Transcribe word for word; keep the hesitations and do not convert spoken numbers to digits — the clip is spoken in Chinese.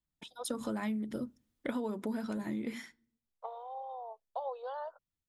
是要求荷兰语的，然后我又不会荷兰语。哦哦，原来。